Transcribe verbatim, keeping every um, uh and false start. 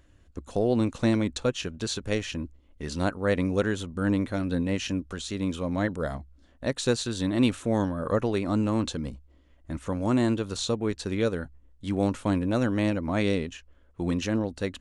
The cold and clammy touch of dissipation is not writing letters of burning condemnation proceedings on my brow. Excesses in any form are utterly unknown to me, and from one end of the subway to the other, you won't find another man at my age who in general takes